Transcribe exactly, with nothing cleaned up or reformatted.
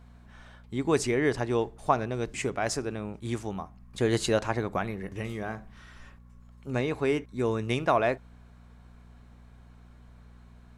一过节日他就换的那个雪白色的那种衣服嘛，就起到他是个管理人员。每一回有领导来